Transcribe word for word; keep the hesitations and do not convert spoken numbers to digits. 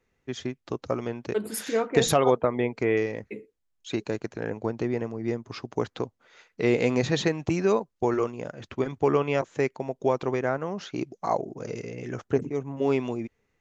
Sí, sí, totalmente. Entonces creo que Que es algo esto, también que eh, sí que hay que tener en cuenta y viene muy bien, por supuesto. Eh, en ese sentido, Polonia. Estuve en Polonia hace como cuatro veranos y wow, los precios muy, muy bien.